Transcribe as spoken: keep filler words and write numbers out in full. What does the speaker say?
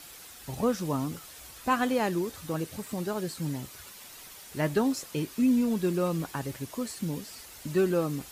rejoindre, parler à l'autre dans les profondeurs de son être. La danse est union de l'homme avec le cosmos, de l'homme